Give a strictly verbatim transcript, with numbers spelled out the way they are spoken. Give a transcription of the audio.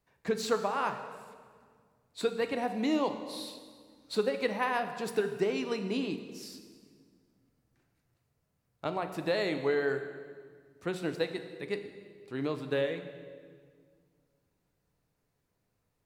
could survive, so that they could have meals, so they could have just their daily needs. Unlike today, where prisoners, they get they get three meals a day.